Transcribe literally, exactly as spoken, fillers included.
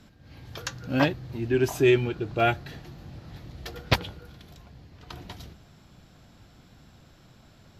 Right, you do the same with the back.